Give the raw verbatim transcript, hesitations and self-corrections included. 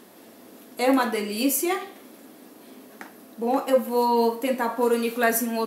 É uma delícia. Bom, eu vou tentar pôr o Nicolas em outro